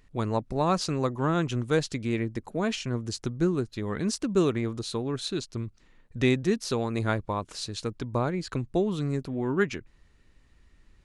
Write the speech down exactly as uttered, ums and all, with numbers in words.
When Laplace and Lagrange investigated the question of the stability or instability of the solar system, they did so on the hypothesis that the bodies composing it were rigid.